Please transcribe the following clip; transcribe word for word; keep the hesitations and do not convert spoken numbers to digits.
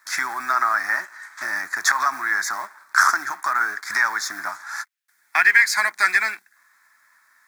기후온난화의 그 저감을 위해서 큰 효과를 기대하고 있습니다. 아리백 산업단지는